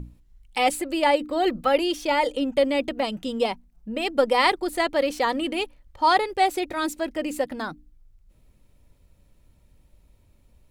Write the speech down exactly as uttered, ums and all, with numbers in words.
S B I कोल बड़ी शैल internet banking ऐ। में बगैर कुसै परेशानी दे फौरन पैसे ट्रांसफर करी सकनां।